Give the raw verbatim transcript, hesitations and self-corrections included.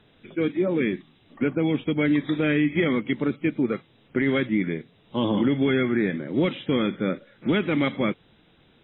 все делает для того, чтобы они сюда и девок, и проституток приводили ага. в любое время. Вот что это. В этом опасно.